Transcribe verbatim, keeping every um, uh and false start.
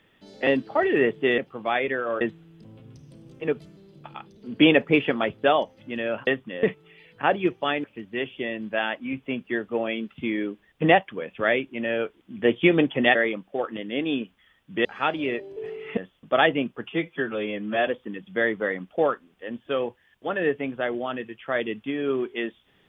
And part of this is a provider or is, you know, being a patient myself, you know, business. How do you find a physician that you think you're going to connect with, right? You know, the human connection is very important in any bit. How do you, but I think particularly in medicine, it's very, very important. And so one of the things I wanted to try to do is